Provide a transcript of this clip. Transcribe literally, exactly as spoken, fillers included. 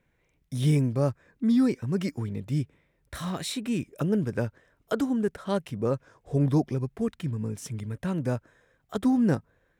ꯌꯦꯡꯕ ꯃꯤꯑꯣꯏ ꯑꯃꯒꯤ ꯑꯣꯏꯅꯗꯤ, ꯊꯥ ꯑꯁꯤꯒꯤ ꯑꯉꯟꯕꯗ ꯑꯗꯣꯝꯗ ꯊꯥꯈꯤꯕ ꯍꯣꯡꯗꯣꯛꯂꯕ ꯄꯣꯠꯀꯤ ꯃꯃꯜꯁꯤꯡꯒꯤ ꯃꯇꯥꯡꯗ ꯑꯗꯣꯝꯅ